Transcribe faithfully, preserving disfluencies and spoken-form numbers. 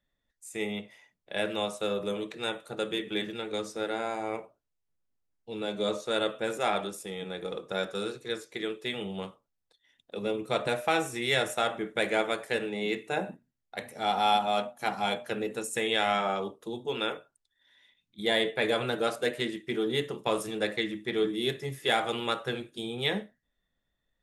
Sim. É, nossa, eu lembro que na época da Beyblade o negócio era. O negócio era pesado, assim. O negócio, tá, todas as crianças queriam ter uma. Eu lembro que eu até fazia, sabe? Eu pegava a caneta, a, a, a, a- a caneta sem a, o tubo, né? E aí pegava um negócio daquele de pirulito, um pauzinho daquele de pirulito, enfiava numa tampinha